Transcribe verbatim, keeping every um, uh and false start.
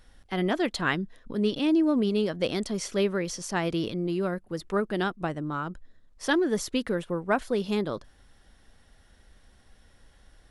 At another time, when the annual meeting of the Anti-Slavery Society in New York was broken up by the mob, some of the speakers were roughly handled.